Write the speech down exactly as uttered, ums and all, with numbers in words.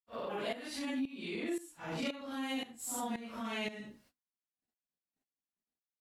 But whatever term you use, ideal client, soulmate client,